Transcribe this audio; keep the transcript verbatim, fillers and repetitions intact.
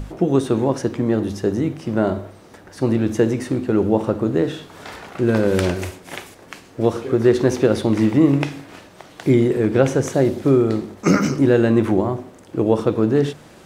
Pour recevoir cette lumière du tzaddik qui va, parce qu'on dit le tzaddik, celui qui a le Ruach HaKodesh, le Ruach HaKodesh, l'inspiration divine, et grâce à ça il peut, il a la névoie, le Ruach HaKodesh.